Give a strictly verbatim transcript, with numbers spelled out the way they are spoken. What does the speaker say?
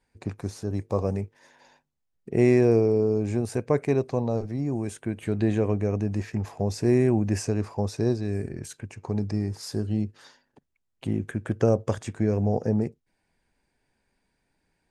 quelques séries par année. Et euh, je ne sais pas quel est ton avis, ou est-ce que tu as déjà regardé des films français ou des séries françaises, et est-ce que tu connais des séries qui, que, que tu as particulièrement aimées?